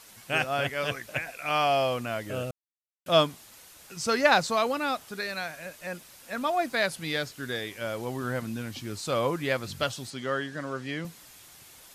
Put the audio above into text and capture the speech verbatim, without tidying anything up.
like, I was like, that, oh, no, I get it. Uh, um, so, yeah, so I went out today, and I and and my wife asked me yesterday uh, while we were having dinner, she goes, so, do you have a special cigar you're going to review?